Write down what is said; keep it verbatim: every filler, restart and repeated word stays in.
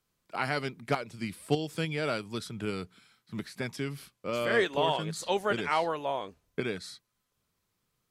I haven't gotten to the full thing yet. I've listened to some extensive. Uh, it's very portions. long. It's over an it hour long. It is.